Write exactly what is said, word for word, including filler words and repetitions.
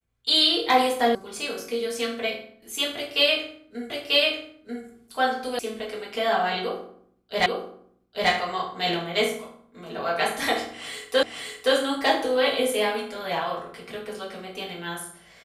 Y ahí están los impulsivos, que yo siempre, siempre que, siempre que, mm, cuando tuve, siempre que me quedaba algo, era algo, era como, me lo merezco, me lo voy a gastar. Entonces, entonces nunca tuve ese hábito de ahorro, que creo que es lo que me tiene más